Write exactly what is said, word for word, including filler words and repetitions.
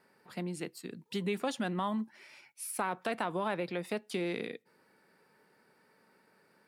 après mes études. Puis des fois, je me demande, ça a peut-être à voir avec le fait que